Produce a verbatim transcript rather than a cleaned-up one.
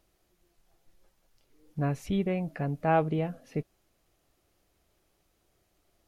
Nacida en Cantabria, se